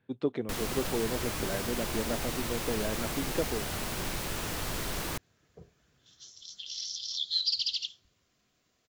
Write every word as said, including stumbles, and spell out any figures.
Fruto que nosotros podemos extraer de la tierra fácilmente allá en la finca, pues